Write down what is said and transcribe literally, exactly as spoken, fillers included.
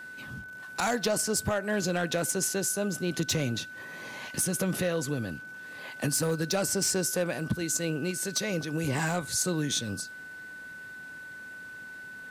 Our justice partners and our justice systems need to change. The system fails women. And so the justice system and policing needs to change, and we have solutions.